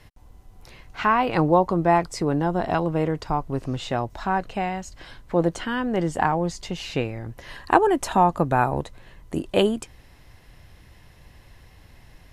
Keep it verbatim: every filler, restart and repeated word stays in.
Hi, and welcome back to another Elevator Talk with Michelle podcast. For the time that is ours to share, I want to talk about the eight